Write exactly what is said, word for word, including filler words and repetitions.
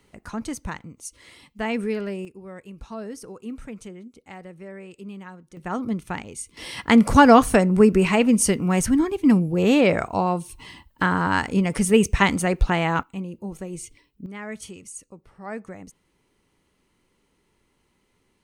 Qantas patents. They really were imposed or imprinted at a very in, in our development phase. And quite often we behave in certain ways. We're not even aware of, uh, you know, because these patents, they play out any all these narratives or programs.